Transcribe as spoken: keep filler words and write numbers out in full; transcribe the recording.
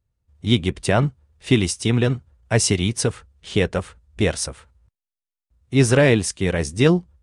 египтян, филистимлян, ассирийцев, хеттов, персов. Израильский раздел